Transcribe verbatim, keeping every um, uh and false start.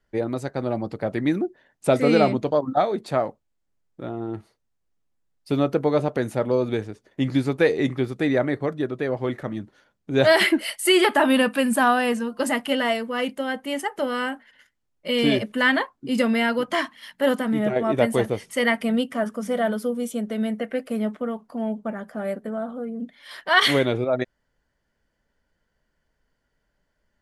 te más sacando la moto que a ti misma, saltas de la Sí, moto para un lado y chao. O sea, eso no te pongas a pensarlo dos veces. Incluso te, incluso te iría mejor yéndote debajo del camión. O sea, sí, yo también he pensado eso. O sea, que la dejo ahí toda tiesa, toda eh, sí, plana y yo me hago ta, pero y también me te, pongo y a te pensar, acuestas. ¿será que mi casco será lo suficientemente pequeño por- como para caber debajo de un... Ah, Bueno, eso también.